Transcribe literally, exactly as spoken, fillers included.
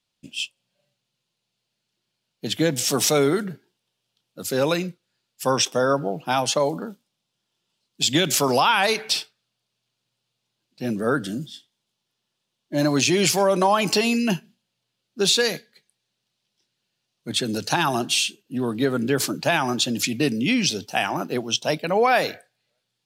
It's good for food, the filling, first parable, householder. It's good for light, ten virgins. And it was used for anointing the sick, which in the talents, you were given different talents, and if you didn't use the talent, it was taken away.